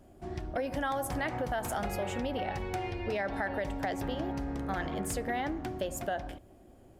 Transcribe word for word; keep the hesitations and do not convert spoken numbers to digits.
Or you can always connect with us on social media. We are Park Ridge Presby on Instagram, Facebook,